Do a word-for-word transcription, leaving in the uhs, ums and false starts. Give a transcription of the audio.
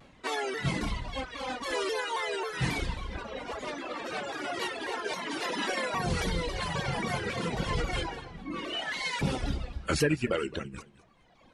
اثری که برایتان